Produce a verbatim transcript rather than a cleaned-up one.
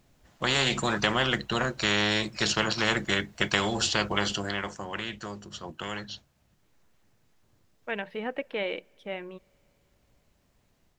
Oye, y con el tema de lectura, ¿qué, qué sueles leer? ¿Qué, qué te gusta? ¿Cuál es tu género favorito? ¿Tus autores? Bueno, fíjate que, que a mí